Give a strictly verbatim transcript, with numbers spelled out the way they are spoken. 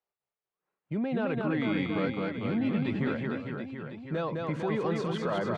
You may not agree, but you needed to hear it. Now, before you unsubscribe or